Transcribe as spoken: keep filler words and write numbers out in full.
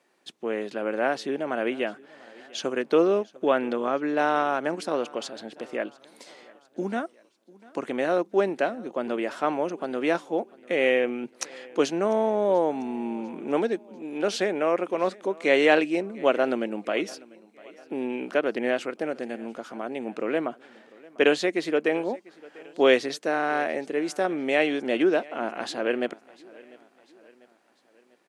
Pues la verdad ha sido una maravilla. Sobre todo cuando habla... Me han gustado dos cosas en especial. Una, porque me he dado cuenta que cuando viajamos o cuando viajo, eh, pues no, no, me, no sé, no reconozco que hay alguien guardándome en un país. Claro, he tenido la suerte de no tener nunca jamás ningún problema. Pero sé que si lo tengo, pues esta entrevista me, ay- me ayuda a, a saberme...